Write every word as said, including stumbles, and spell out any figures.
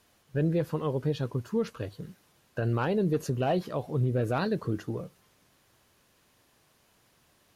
Wenn wir von europäischer Kultur sprechen, dann meinen wir zugleich auch universale Kultur.